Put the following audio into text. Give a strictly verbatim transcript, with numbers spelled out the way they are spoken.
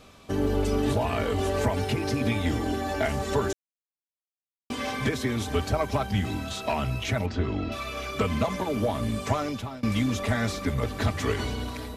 Live from K T V U and First. This is the ten o'clock news on Channel two, the number one primetime newscast in the country.